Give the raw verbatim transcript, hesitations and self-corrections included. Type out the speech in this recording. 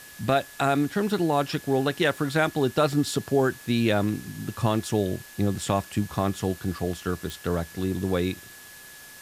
But um, in terms of the logic world, like, yeah, for example, it doesn't support the um, the console, you know, the Softube console control surface directly the way